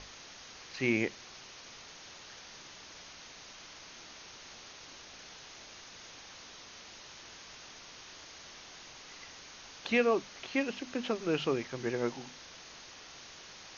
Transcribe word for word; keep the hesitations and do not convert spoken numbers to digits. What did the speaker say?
Sí, quiero, quiero, estoy pensando eso de cambiar en algún